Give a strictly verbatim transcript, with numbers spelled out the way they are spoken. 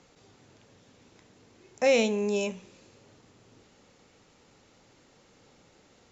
anny